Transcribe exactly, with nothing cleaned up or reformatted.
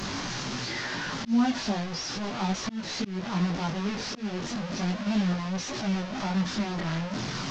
Morphos will also feed on the bodily fluids of dead animals and on fungi.